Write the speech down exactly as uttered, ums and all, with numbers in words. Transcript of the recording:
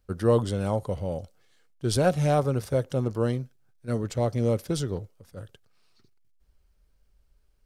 or drugs and alcohol, does that have an effect on the brain? Now we're talking about physical effect.